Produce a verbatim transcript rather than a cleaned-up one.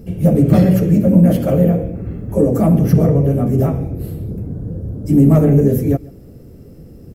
Y a mi padre subido en una escalera colocando su árbol de Navidad. Y mi madre le decía: